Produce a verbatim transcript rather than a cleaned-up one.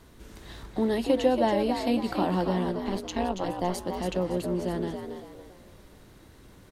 اونا که جا برای خیلی کارها دارن، پس چرا باید دست به تجاوز میزنن؟